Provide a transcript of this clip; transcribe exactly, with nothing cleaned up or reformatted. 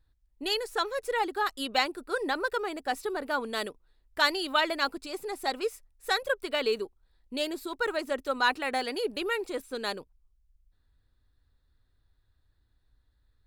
నేను సంవత్సరాలుగా ఈ బ్యాంకుకు నమ్మకమైన కస్టమర్గా ఉన్నాను, కానీ ఇవాళ్ళ నాకు చేసిన సర్వీస్ సంతృప్తిగా లేదు. నేను సూపర్వైజర్తో మాట్లాడాలని డిమాండ్ చేస్తున్నాను!